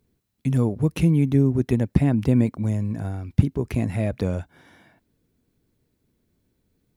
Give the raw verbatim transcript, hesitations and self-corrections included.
You know, what can you do within a pandemic when um, people can't have the